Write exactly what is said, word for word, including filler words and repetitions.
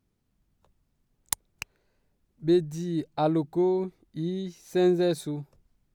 Beji aluko i senze su.